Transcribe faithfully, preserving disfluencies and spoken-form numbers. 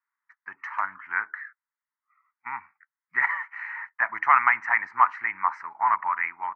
The toned look. Mm. Yeah, that we're trying to maintain as much lean muscle on our body while